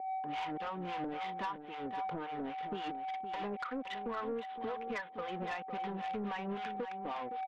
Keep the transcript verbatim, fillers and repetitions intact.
Don't manually stop the deploying my speed, and I crept forward so carefully that I could only see my own footfalls.